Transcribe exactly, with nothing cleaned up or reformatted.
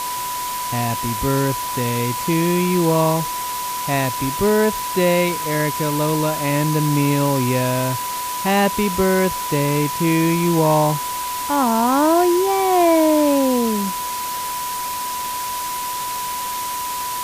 Happy birthday to you all. Happy birthday, Erica, Lola, and Amelia. Happy birthday to you all. Aw, yay!